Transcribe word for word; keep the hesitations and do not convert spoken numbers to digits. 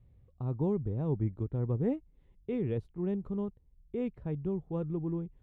আগৰ বেয়া অভিজ্ঞতাৰ বাবে এই ৰেষ্টুৰেণ্টখনত এই খাদ্যৰ সোৱাদ ল'বলৈ